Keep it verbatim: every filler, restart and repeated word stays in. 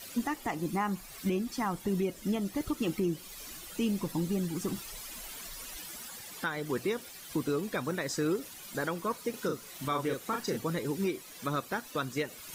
công tác tại Việt Nam đến chào từ biệt nhân kết thúc nhiệm kỳ. Tin của phóng viên Vũ Dũng. Tại buổi tiếp, Thủ tướng cảm ơn đại sứ đã đóng góp tích cực vào việc phát triển quan hệ hữu nghị và hợp tác toàn diện